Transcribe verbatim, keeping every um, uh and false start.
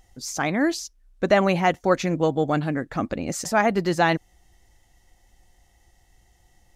signers, but then we had Fortune Global one hundred companies. So I had to design